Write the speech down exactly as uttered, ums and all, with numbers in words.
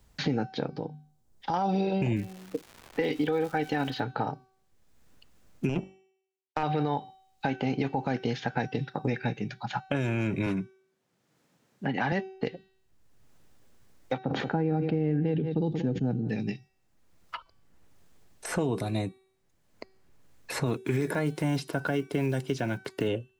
になっちゃうとサーブっていろいろ回転あるじゃんか。んサーブの回転、横回転、下回転とか上回転とかさ。うんうんうん。何あれってやっぱ使い分けれるほど強くなるんだよね。そうだね。そう、上回転下回転だけじゃなくて